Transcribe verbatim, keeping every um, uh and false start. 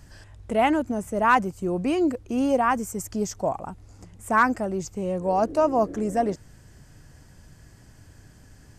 Trenutno se radi tubing i radi se ski škola. Sankalište je gotovo, klizalište